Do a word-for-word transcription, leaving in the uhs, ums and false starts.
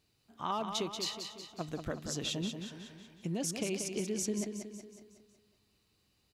object of the preposition. In this case, it is an